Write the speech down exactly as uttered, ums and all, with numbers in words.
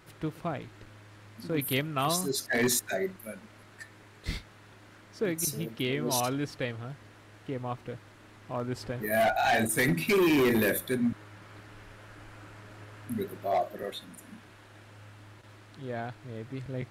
to fight. So he came now. This guy's died, man. So it's he came post. all this time, huh? Came after all this time. Yeah, I think he left in with a barber or something. Yeah, maybe like